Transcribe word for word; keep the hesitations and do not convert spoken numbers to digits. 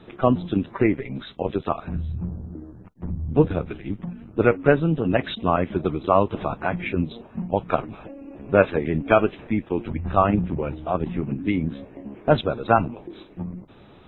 constant cravings or desires. Buddha believed that our present or next life is the result of our actions or karma. Therefore, he encouraged people to be kind towards other human beings as well as animals.